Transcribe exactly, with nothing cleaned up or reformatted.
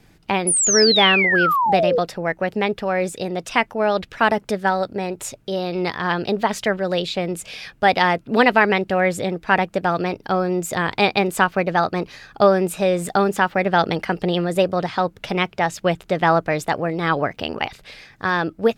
And through them, we've been able to work with mentors in the tech world, product development, in um, investor relations. But uh, one of our mentors in product development owns uh, and software development owns his own software development company and was able to help connect us with developers that we're now working with. Um, with